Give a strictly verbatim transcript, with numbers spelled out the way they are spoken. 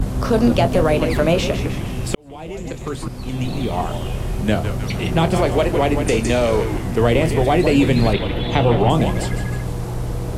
couldn't get the right information. So why didn't the person in the E R know? Not just like, why, did, why didn't they know the right answer, but why did they even like have a wrong answer?